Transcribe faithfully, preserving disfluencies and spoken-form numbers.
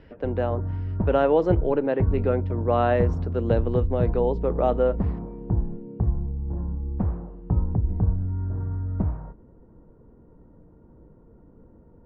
them down. But I wasn't automatically going to rise to the level of my goals, but rather